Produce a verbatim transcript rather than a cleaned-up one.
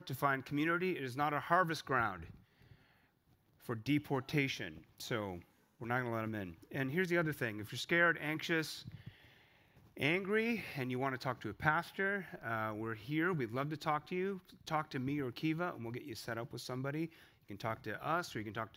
to find community. It is not a harvest ground for deportation. So we're not going to let them in. And here's the other thing. If you're scared, anxious, angry, and you want to talk to a pastor, uh, we're here. We'd love to talk to you. Talk to me or Kiva, and we'll get you set up with somebody. You can talk to us, or you can talk